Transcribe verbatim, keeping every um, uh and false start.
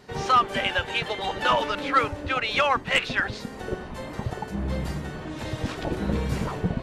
Someday the people will know the truth due to your pictures.